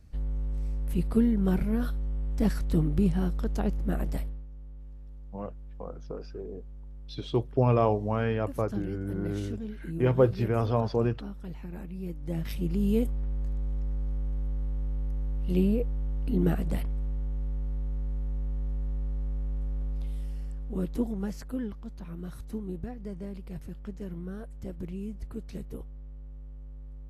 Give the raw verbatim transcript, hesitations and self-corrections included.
في كل مرة تختم بها قطعة معدن. Ouais, ouais, ça c'est c'est ce point-là au moins il n'y a pas de il n'y a pas de divergence entre les deux. الطاقة الحرارية الداخلية للمعدن، وتغمس كل قطعة مختومة بعد ذلك في قدر ماء تبريد كتلته.